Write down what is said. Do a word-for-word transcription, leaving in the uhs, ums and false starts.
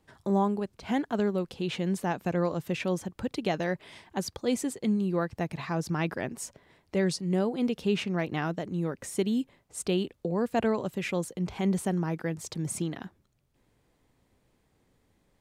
along with ten other locations that federal officials had put together as places in New York that could house migrants. There's no indication right now that New York City, state, or federal officials intend to send migrants to Messina.